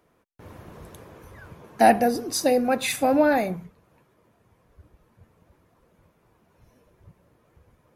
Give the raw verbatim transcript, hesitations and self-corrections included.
That doesn't say much for mine.